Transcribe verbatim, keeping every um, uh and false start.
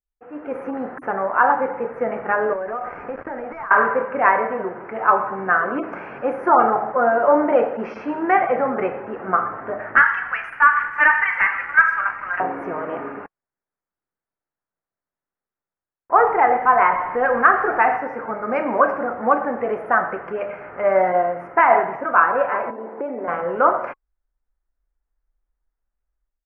che si mixano alla perfezione tra loro e sono ideali per creare dei look autunnali e sono eh, ombretti shimmer ed ombretti matte. Anche questa sarà presente in una sola colorazione. Oltre alle palette, un altro pezzo secondo me molto, molto interessante che eh, spero di trovare è il pennello.